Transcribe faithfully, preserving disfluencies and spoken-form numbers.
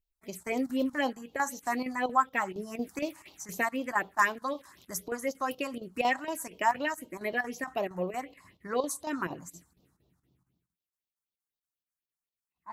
que estén bien plantitas, están en agua caliente, se están hidratando. Después de esto hay que limpiarlas, secarlas y tenerla lista para envolver los tamales.